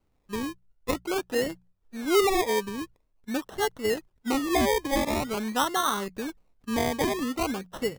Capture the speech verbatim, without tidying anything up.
બી એટલે કે યુએઓબી મુખ્યત્વે મહિલાઓ દ્વારા રમવામાં આવતું મેદાની રમત છે.